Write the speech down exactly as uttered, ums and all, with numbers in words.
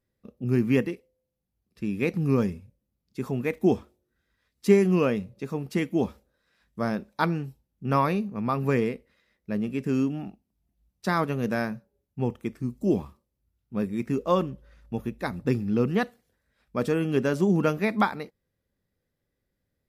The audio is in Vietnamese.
người Việt ấy thì ghét người chứ không ghét của, chê người chứ không chê của. Và ăn, nói và mang về ấy là những cái thứ trao cho người ta một cái thứ của, và cái thứ ơn, một cái cảm tình lớn nhất. Và cho nên người ta dù đang ghét bạn ấy